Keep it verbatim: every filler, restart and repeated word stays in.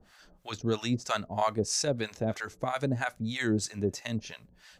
was released on August seventh after five and a half years in detention.